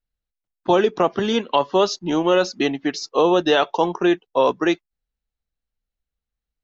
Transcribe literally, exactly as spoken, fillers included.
Polypropylene offers numerous benefits over their concrete or brick.